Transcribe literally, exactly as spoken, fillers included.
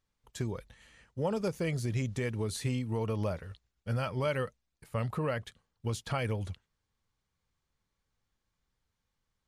to it. One of the things that he did was he wrote a letter, and that letter, if I'm correct, was titled